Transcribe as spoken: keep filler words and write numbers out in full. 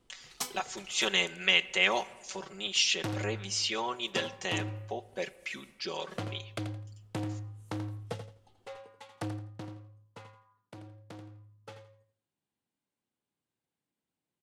La funzione meteo fornisce previsioni del tempo per più giorni.